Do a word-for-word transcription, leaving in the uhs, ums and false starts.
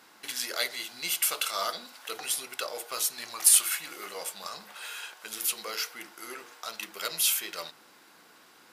die Sie eigentlich nicht vertragen, da müssen Sie bitte aufpassen, niemals zu viel Öl drauf machen. Wenn Sie zum Beispiel Öl an die Bremsfedern